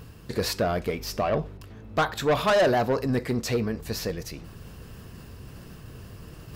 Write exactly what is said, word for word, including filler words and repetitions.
like a Stargate style, back to a higher level in the containment facility.